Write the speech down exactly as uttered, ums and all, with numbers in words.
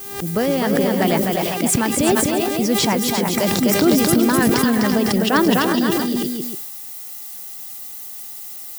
Бэнг и так далее. И смотреть, изучать, какие студии снимают именно в этих жанрах.